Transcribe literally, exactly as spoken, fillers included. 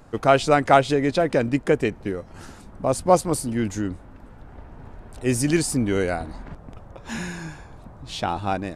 Karşıdan karşıya geçerken dikkat et diyor. Bas basmasın Gülcüğüm. Ezilirsin diyor yani. Şahane.